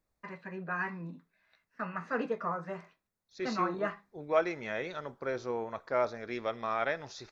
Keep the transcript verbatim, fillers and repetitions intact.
fare i bagni, insomma, solite cose. Sì, Che sì, u- noia. uguali ai miei, hanno preso una casa in riva al mare, non si